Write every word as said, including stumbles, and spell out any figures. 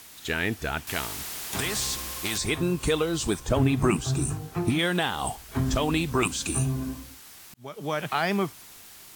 giant dot com. This is Hidden Killers with Tony Bruschi. Here now, Tony Bruschi. What, what I'm a